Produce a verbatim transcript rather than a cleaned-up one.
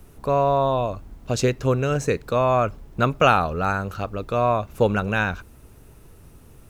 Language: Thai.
ก็พอเช็ดโทนเนอร์เสร็จก็น้ำเปล่าล้างครับแล้วก็โฟมล้างหน้าครับ